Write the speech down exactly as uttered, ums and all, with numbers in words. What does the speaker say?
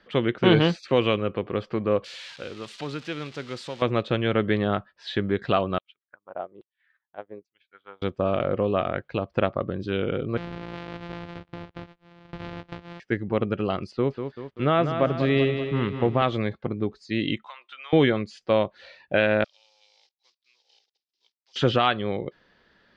Człowiek, który mhm. jest stworzony po prostu do, do w pozytywnym tego słowa znaczeniu robienia z siebie klauna przed kamerami. A więc myślę, że, że ta rola Claptrapa będzie no, tych Borderlandsów. No a z bardziej hmm, poważnych produkcji i kontynuując to e, poszerzaniu